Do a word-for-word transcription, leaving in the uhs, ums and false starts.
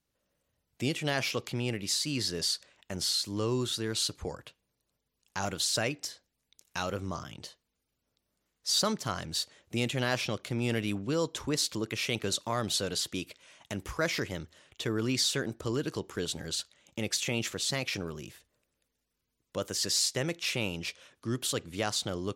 The international community sees this and slows their support. Out of sight, out of mind. Sometimes the international community will twist Lukashenko's arm, so to speak, and pressure him to release certain political prisoners in exchange for sanction relief. But the systemic change groups like Vyazna look